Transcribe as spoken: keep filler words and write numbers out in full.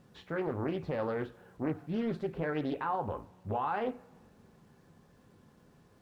string of retailers refused to carry the album. Why?